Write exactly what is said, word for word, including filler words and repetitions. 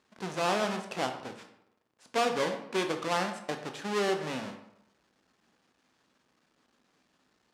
Zion is captive. Spargo gave a glance at the two old men.